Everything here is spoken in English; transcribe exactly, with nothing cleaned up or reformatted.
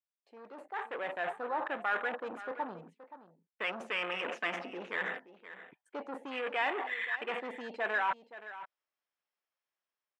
to discuss it with us. So welcome, Barbara. Thanks for coming. Thanks, Amy. It's nice to be here. It's good to see you again. I guess we see each other off.